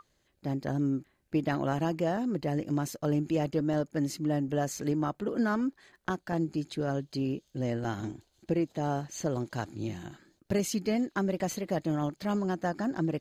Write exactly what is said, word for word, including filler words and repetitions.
Dan dalam bidang olahraga, medali emas Olimpiade Melbourne seribu sembilan ratus lima puluh enam akan dijual di lelang. Berita selengkapnya. Presiden Amerika Serikat Donald Trump mengatakan Amerika